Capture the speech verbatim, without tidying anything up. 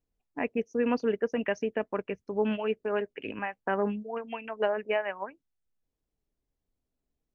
Aquí estuvimos solitos en casita porque estuvo muy feo el clima, ha estado muy, muy nublado el día de hoy.